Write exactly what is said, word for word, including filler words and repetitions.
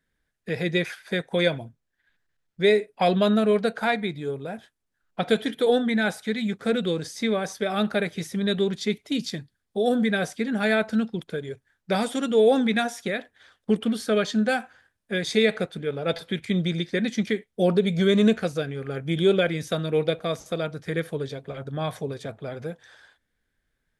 e, hedefe koyamam. Ve Almanlar orada kaybediyorlar. Atatürk de on bin askeri yukarı doğru Sivas ve Ankara kesimine doğru çektiği için o on bin askerin hayatını kurtarıyor. Daha sonra da o on bin asker Kurtuluş Savaşı'nda e, şeye katılıyorlar, Atatürk'ün birliklerine, çünkü orada bir güvenini kazanıyorlar. Biliyorlar insanlar orada kalsalardı telef olacaklardı, mahvolacaklardı.